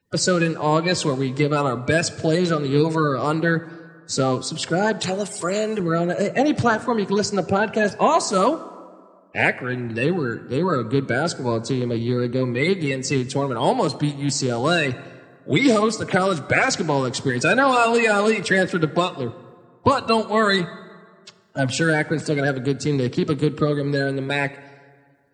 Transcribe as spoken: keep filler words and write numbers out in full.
episode in August where we give out our best plays on the over or under. So subscribe, tell a friend. We're on any platform you can listen to podcasts. Also, Akron, they were they were a good basketball team a year ago, made the N C double A tournament, almost beat U C L A. We host the college basketball experience. I know Ali Ali transferred to Butler, but don't worry. I'm sure Akron's still going to have a good team. They keep a good program there in the M A C.